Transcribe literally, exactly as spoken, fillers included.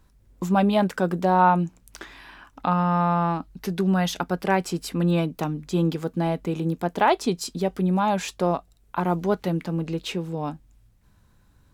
в момент, когда а, ты думаешь, а потратить мне там деньги вот на это или не потратить, я понимаю, что а работаем-то мы для чего?